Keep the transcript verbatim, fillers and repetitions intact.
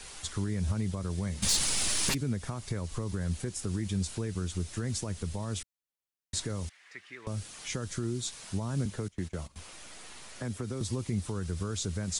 Korean honey butter wings. Even the cocktail program fits the region's flavors with drinks like the bar's tequila, chartreuse, lime and gochujang. And for those looking for a diverse event